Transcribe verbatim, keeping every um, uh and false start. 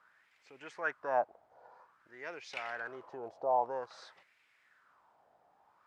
So just like that, the other side, I need to install this